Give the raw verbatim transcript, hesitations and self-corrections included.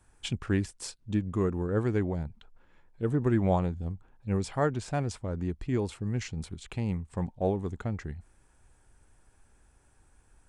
Priests did good wherever they went. Everybody wanted them, and it was hard to satisfy the appeals for missions which came from all over the country.